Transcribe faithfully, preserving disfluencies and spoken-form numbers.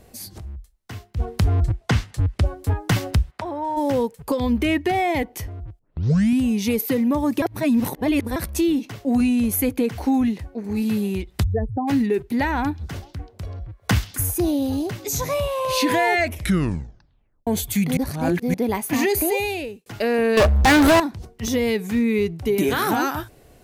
Oh, comme des bêtes! Oui, j'ai seulement regardé après une les parties. Oui, c'était cool. Oui, j'attends le plat. C'est Shrek. Shrek. En studio de, de la santé. Je sais. Euh, un rat. J'ai vu des, des rats. rats.